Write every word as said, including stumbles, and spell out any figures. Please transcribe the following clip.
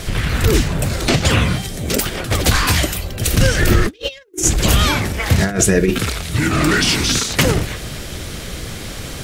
That's heavy. Delicious.